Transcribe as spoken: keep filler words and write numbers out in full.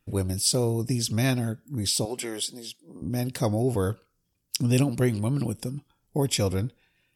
women. So these men are, these soldiers and these men come over and they don't bring women with them or children.